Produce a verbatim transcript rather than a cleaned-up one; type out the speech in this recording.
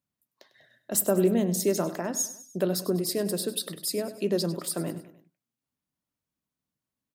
Establiment, si és el cas, de les condicions de subscripció i desemborsament.